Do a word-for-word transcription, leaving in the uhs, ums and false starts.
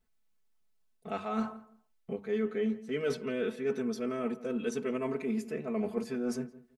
Ajá. Ok, ok. Sí, me, me- fíjate, me suena ahorita el- ese primer nombre que dijiste. A lo mejor sí es ese.